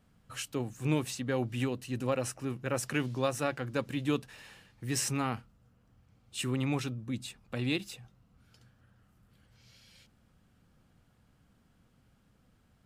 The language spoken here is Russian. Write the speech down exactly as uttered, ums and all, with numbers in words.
что вновь себя убьет, едва раскрыв, раскрыв глаза, когда придет весна, чего не может быть, поверьте.